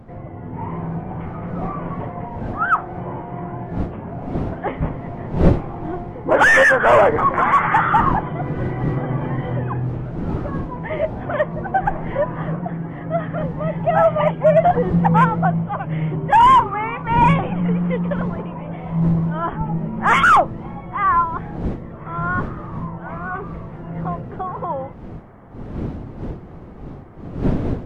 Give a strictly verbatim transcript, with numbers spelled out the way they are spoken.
Давай. Kill me! Stop! I'm sorry. Don't leave me! You're gonna leave me. Uh, ow! Ow! Uh, uh, don't go.